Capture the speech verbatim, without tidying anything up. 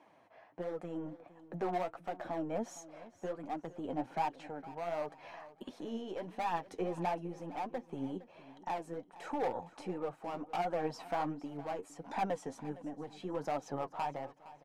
building the work for kindness, building empathy in a fractured world. He, in fact, is now using empathy as a tool to reform others from the white supremacist movement, which he was also a part of.